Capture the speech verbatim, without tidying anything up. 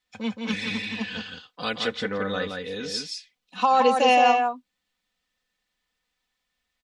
Entrepreneur life is hard as hell.